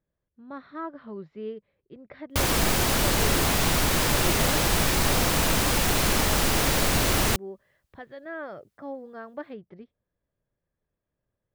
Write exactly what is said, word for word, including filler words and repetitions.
ꯃꯍꯥꯛ ꯍꯧꯖꯤꯛ ꯏꯟꯈꯠꯂꯛꯂꯤꯕ ꯐꯖꯅ ꯀꯧ ꯉꯥꯡꯕ ꯍꯩꯇ꯭ꯔꯤ꯫